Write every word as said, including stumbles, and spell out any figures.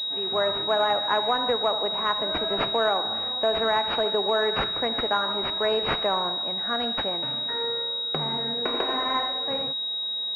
Be worth, well, I, I wonder what would happen to this world. Those are actually the words printed on his gravestone in Huntington.